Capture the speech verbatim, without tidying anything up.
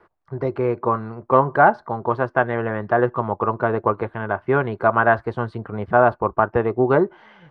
de que con Chromecast, con cosas tan elementales como Chromecast de cualquier generación y cámaras que son sincronizadas por parte de Google,